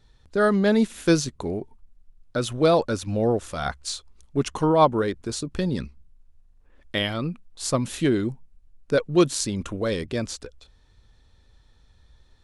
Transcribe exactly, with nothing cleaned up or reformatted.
There are many physical as well as moral facts which corroborate this opinion, and some few that would seem to weigh against it.